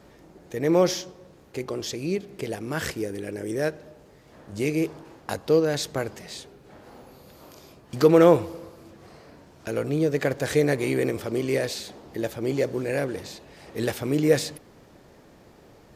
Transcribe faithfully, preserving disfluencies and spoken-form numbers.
Tenemos que conseguir que la magia de la Navidad llegue a todas partes. Y cómo no, a los niños de Cartagena que viven en familias, en las familias vulnerables, en las familias